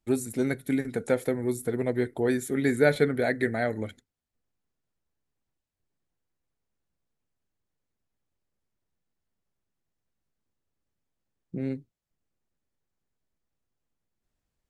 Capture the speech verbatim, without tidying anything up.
رز، لانك بتقول لي انت بتعرف تعمل رز تقريبا ابيض كويس، قول لي ازاي عشان بيعجن معايا والله. امم.